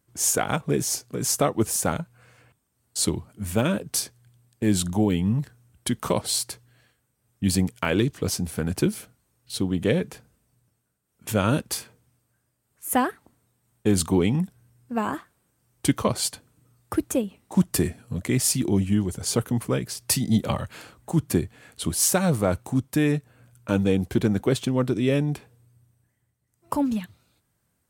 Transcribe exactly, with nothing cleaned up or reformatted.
ça. Let's let's start with ça. So that is going to cost. Using aller plus infinitive. So we get that ça is going va to cost. Coûter. Coûter. Okay, C O U with a circumflex, T E R. Coûter. So ça va coûter, and then put in the question word at the end. Combien?